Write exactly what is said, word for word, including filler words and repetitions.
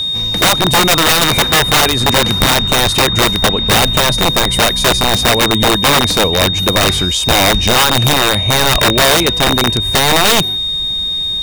Welcome to another round of the Football Fridays in Georgia podcast here at Georgia Public Broadcasting. Thanks for accessing us however you are doing so, large device or small. John here, Hannah away, attending to family.